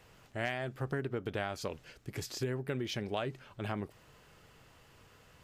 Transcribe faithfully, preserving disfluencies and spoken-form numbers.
And prepare to be bedazzled, because today we're going to be shedding light on how